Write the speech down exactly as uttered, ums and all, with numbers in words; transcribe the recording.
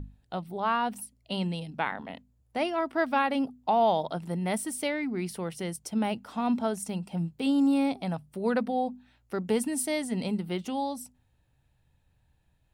of lives and the environment. They are providing all of the necessary resources to make composting convenient and affordable for businesses and individuals.